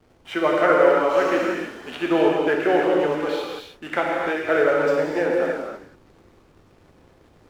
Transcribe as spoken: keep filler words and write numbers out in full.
主は彼らを招き、憤って恐怖に落とし、怒って彼らに宣言された。